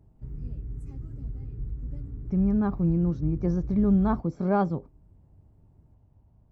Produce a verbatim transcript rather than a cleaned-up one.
Ты мне нахуй не нужен, я тебя застрелю нахуй сразу.